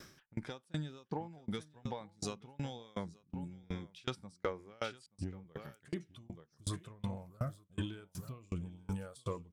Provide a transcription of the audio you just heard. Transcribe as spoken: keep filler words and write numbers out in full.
эн ка цэ не затронул, Газпромбанк затронула, честно сказать, ерунда. Крипту затронула, да? Или это тоже не особо?